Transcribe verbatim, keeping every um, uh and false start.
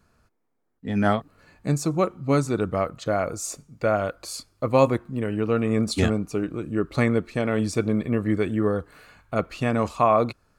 you know? And so what was it about jazz that, of all the, you know, you're learning instruments yeah. or you're playing the piano, you said in an interview that you were a piano hog.